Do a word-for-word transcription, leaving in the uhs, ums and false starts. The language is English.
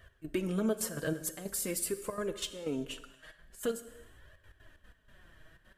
being limited in its access to foreign exchange. Since